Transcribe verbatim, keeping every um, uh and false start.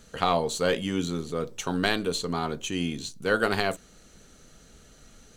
house that uses a tremendous amount of cheese. They're going to have